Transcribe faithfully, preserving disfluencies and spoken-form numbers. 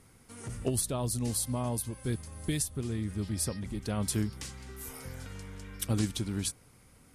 All stars and all smiles, but best believe there'll be something to get down to. I leave it to the rest.